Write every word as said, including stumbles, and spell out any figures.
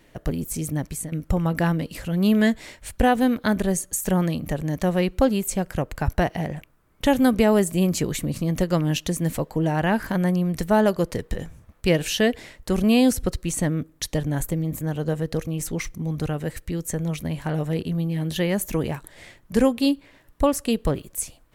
Policji z napisem Pomagamy i chronimy, w prawym adres strony internetowej policja kropka p l. Czarno-białe zdjęcie uśmiechniętego mężczyzny w okularach, a na nim dwa logotypy. Pierwszy turnieju z podpisem czternasty Międzynarodowy Turniej Służb Mundurowych w piłce nożnej halowej imienia Andrzeja Struja. Drugi Polskiej Policji.